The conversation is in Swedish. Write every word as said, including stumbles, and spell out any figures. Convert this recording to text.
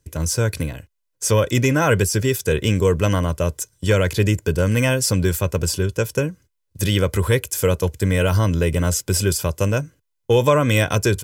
ansökningar. Så i dina arbetsuppgifter ingår bland annat att göra kreditbedömningar som du fattar beslut efter, driva projekt för att optimera handläggarnas beslutsfattande och vara med att ut-